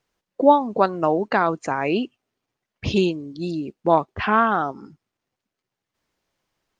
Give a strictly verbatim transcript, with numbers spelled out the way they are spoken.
光棍佬教仔便宜獲貪